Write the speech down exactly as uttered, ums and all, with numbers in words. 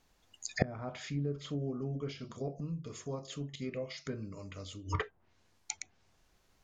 Er hat viele zoologische Gruppen, bevorzugt jedoch Spinnen untersucht.